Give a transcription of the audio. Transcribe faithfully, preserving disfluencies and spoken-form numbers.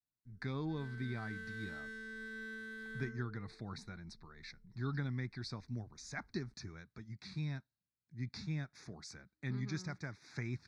go of the idea that you're going to force that inspiration. You're going to make yourself more receptive to it, but you can't, you can't force it. And mm-hmm. you just have to have faith